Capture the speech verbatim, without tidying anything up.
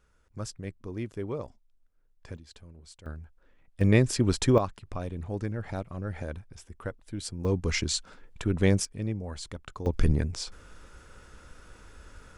Must make believe they will. Teddy's tone was stern, and Nancy was too occupied in holding her hat on her head as they crept through some low bushes to advance any more skeptical opinions.